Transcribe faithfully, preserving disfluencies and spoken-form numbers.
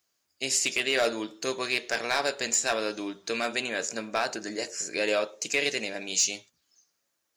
Egli credeva adulto poiché parlava e pensava da adulto, ma veniva snobbato dagli ex-galeotti che riteneva amici.